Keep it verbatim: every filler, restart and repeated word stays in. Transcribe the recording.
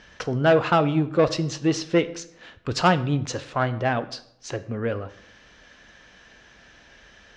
I'll know how you got into this fix, but I mean to find out, said Marilla.